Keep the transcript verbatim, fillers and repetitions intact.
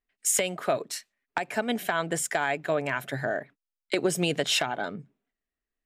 saying, quote, "I come and found this guy going after her. It was me that shot him."